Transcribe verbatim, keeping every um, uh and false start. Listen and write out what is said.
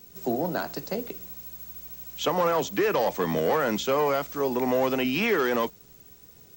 Fool not to take it. Someone else did offer more, and so after a little more than a year in Oklahoma,